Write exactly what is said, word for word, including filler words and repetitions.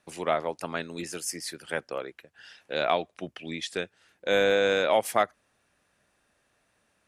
favorável também no exercício de retórica, uh, algo populista, uh, ao facto